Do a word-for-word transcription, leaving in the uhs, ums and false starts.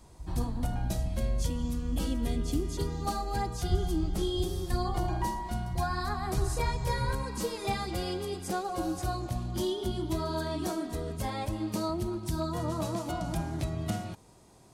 请你们亲亲我我亲一浓，晚霞高起了一丛丛，